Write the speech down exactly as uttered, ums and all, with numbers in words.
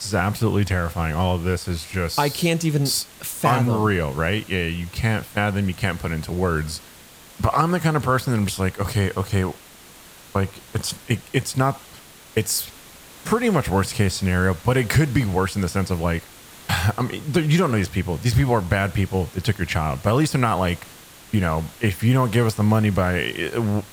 This is absolutely terrifying. All of this is just... I can't even fathom. Unreal, right? Yeah, you can't fathom. You can't put into words. But I'm the kind of person that I'm just like, okay, okay. Like, it's it, it's not... It's pretty much worst case scenario, but it could be worse in the sense of like... I mean, you don't know these people. These people are bad people. They took your child. But at least they're not like, you know, if you don't give us the money by